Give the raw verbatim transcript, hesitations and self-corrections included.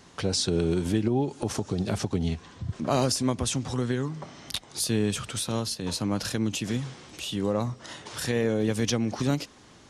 Classe euh, vélo au Fauconnier, à Fauconnier. Bah, c'est ma passion pour le vélo. C'est surtout ça, c'est, ça m'a très motivé. Puis voilà. Après, il euh, y avait déjà mon cousin